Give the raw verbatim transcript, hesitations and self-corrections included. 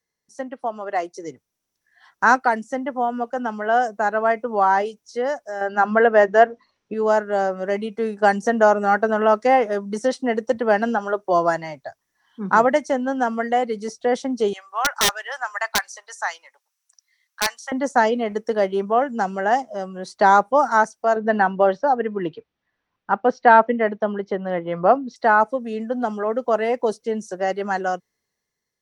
Consent form അവർ അയച്ചു തരും. ആ കൺസെന്റ് ഫോം ഒക്കെ നമ്മൾ തറവായിട്ട് വായിച്ച് നമ്മൾ whether you are ready to consent or not എന്നുള്ളതൊക്കെ ഡിസിഷൻ എടുത്തിട്ട് വേണം നമ്മൾ പോവാനായിട്ട്. അവിടെ ചെന്ന് നമ്മളുടെ രജിസ്ട്രേഷൻ ചെയ്യുമ്പോൾ അവര് നമ്മുടെ കൺസെന്റ് സൈൻ എടുക്കും. കൺസെന്റ് സൈൻ എടുത്തു കഴിയുമ്പോൾ നമ്മളെ staff as per the numbers അവർ വിളിക്കും. അപ്പൊ സ്റ്റാഫിന്റെ അടുത്ത് നമ്മൾ ചെന്ന് കഴിയുമ്പോൾ സ്റ്റാഫ് വീണ്ടും നമ്മളോട് കുറെ ക്വസ്റ്റ്യൻസ്, കാര്യം അലോ